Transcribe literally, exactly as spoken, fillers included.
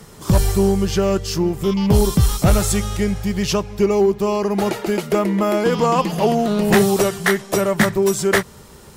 خبط ومش هتشوف النور، انا سكنتي دي شط لو طار مط الدم هيبقى بحور. فورك بالكرافات وصرف